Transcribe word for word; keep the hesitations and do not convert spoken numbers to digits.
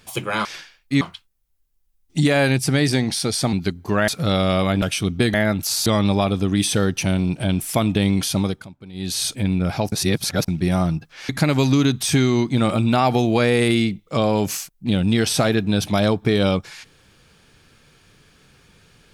off the ground. Yeah, and it's amazing. So some of the grants, uh, and actually big grants on a lot of the research and, and funding some of the companies in the health and beyond. It kind of alluded to, you know, a novel way of, you know, nearsightedness, myopia.